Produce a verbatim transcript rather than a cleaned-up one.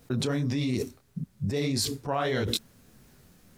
during the days prior